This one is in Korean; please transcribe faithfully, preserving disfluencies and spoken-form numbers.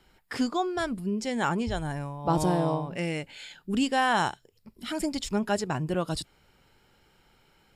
그것만 문제는 아니잖아요. 맞아요. 예, 우리가 항생제 중앙까지 만들어가지고